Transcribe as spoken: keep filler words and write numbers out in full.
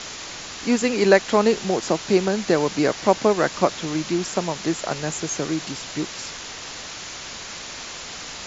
Using electronic modes of payment, there will be a proper record to reduce some of these unnecessary disputes.